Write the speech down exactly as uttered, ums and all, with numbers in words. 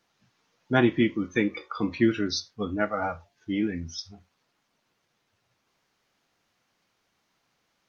Many people think computers will never have feelings.